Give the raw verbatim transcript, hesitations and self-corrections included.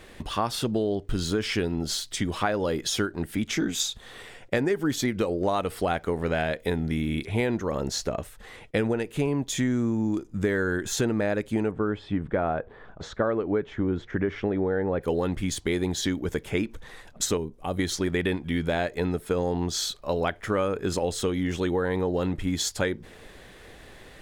possible positions to highlight certain features. And they've received a lot of flack over that in the hand-drawn stuff. And when it came to their cinematic universe, you've got a Scarlet Witch who was traditionally wearing like a one-piece bathing suit with a cape. So obviously they didn't do that in the films. Elektra is also usually wearing a one-piece type